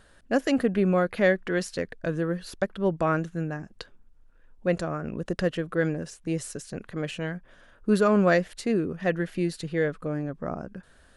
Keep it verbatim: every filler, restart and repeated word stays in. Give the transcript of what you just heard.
Nothing could be more characteristic of the respectable bond than that, went on, with a touch of grimness, the assistant commissioner, whose own wife, too, had refused to hear of going abroad.